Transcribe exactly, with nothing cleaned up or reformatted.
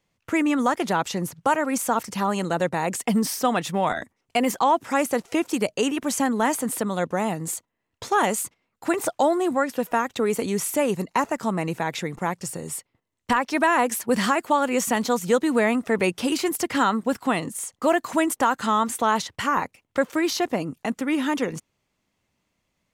premium luggage options, buttery soft Italian leather bags, and so much more. And is all priced at fifty to eighty percent less than similar brands. Plus, Quince only works with factories that use safe and ethical manufacturing practices. Pack your bags with high-quality essentials you'll be wearing for vacations to come with Quince. Go to quince.com slash pack for free shipping and three hundred